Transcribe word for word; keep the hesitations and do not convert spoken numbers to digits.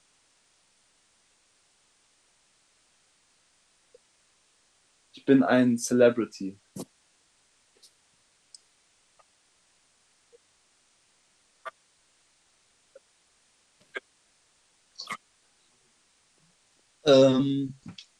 Ich bin ein Celebrity. Ähm,